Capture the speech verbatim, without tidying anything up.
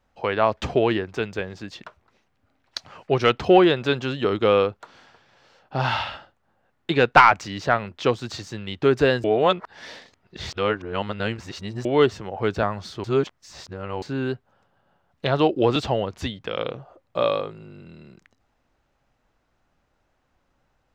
回到拖延症这件事情，我觉得拖延症就是有一个啊一个大迹象，就是其实你对这件我问很多人们能为什么会这样说？是是应该说我是从我自己的呃